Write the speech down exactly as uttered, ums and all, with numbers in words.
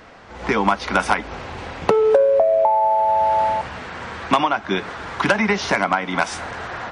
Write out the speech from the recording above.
お待ちください。まもなく下り列車が参ります。